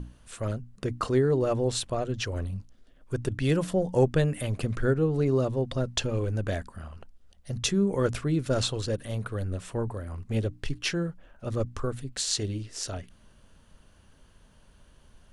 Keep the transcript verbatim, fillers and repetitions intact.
front the clear level spot adjoining, with the beautiful open and comparatively level plateau in the background, and two or three vessels at anchor in the foreground made a picture of a perfect city site.